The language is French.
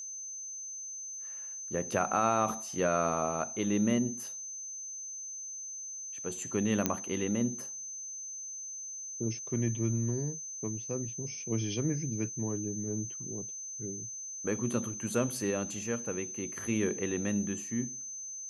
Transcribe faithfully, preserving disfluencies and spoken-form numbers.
Il y a Carhartt, il y a Element. Je sais pas si tu connais la marque Element. Euh, Je connais deux noms comme ça, mais sinon, je j'ai jamais vu de vêtements Element ou un truc. euh, Bah écoute, c'est un truc tout simple, c'est un t-shirt avec écrit euh, Element dessus.